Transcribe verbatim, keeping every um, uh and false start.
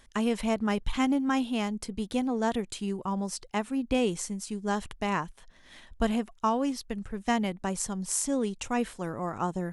I have had my pen in my hand to begin a letter to you almost every day since you left Bath, but have always been prevented by some silly trifler or other